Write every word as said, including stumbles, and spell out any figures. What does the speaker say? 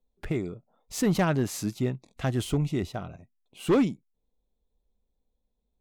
配额，剩下的时间他就松懈下来。所以